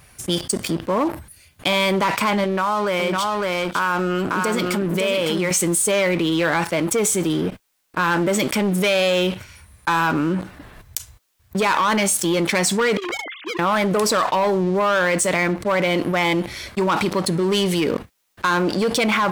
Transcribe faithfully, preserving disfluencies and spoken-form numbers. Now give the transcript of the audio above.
speak to people. And that kind of knowledge, knowledge um, doesn't um, convey doesn't con- your sincerity, your authenticity, um, doesn't convey, um, yeah, honesty and trustworthiness. You know, and those are all words that are important when you want people to believe you. Um, you can have